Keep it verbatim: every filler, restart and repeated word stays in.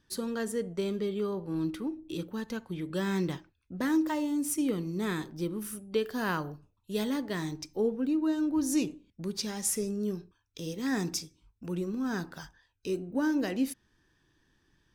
ensonga z'eddembe ly'obuntu ekwata ku Uganda. Banka y'ensi yonna gye buvuddeko awo yalaga nti obuli bw'enguzi bukyase nnyo era nti buli mwaka eggwanga lif